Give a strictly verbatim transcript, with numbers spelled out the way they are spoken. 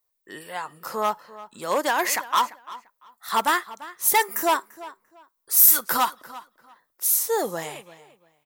两颗有点少，好吧，三颗，四颗。刺猬